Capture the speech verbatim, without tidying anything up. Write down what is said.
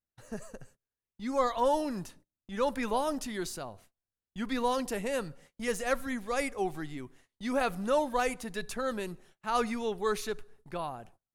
You are owned. You don't belong to yourself. You belong to him. He has every right over you. You have no right to determine how you will worship God.